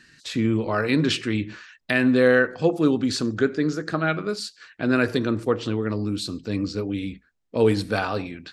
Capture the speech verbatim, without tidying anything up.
to our industry. And there hopefully will be some good things that come out of this. And then I think, unfortunately, we're going to lose some things that we always valued.